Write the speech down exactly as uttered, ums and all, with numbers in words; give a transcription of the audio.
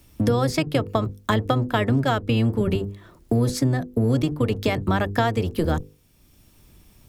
ദോശയ്ക്കൊപ്പം അല്പം കടും കാപ്പിയും കൂടി ഊശിന്ന് ഊതി കുടിക്കാൻ മറക്കാതിരിക്കുക.